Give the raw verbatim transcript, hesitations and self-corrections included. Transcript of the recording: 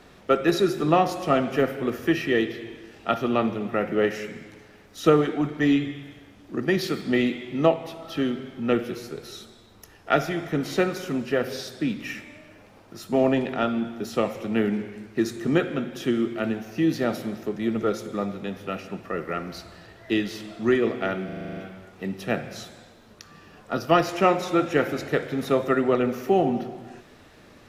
But this is the last time Jeff will officiate at a London graduation, so it would be remiss of me not to notice this. As you can sense from Jeff's speech this morning and this afternoon, his commitment to and enthusiasm for the University of London international programmes is real and intense. As Vice-Chancellor, Jeff has kept himself very well informed